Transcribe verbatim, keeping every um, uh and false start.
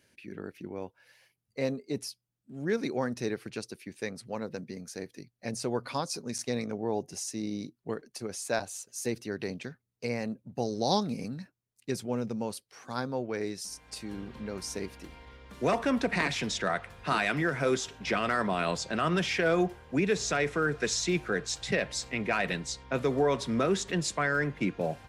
computer, if you will. And it's really orientated for just a few things, one of them being safety. And so we're constantly scanning the world to see or to assess safety or danger. And belonging is one of the most primal ways to know safety. Welcome to Passion Struck. Hi, I'm your host, John R. Miles, and on the show, we decipher the secrets, tips, and guidance of the world's most inspiring people